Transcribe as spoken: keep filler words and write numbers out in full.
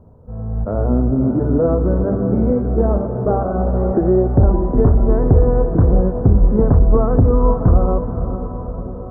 need your love and I need your body. There's something different.